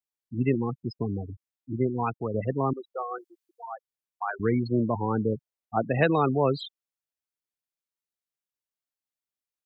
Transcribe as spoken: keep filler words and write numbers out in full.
You didn't like this one, maybe. You didn't like where the headline was going. You didn't like my reasoning behind it. Uh, the headline was,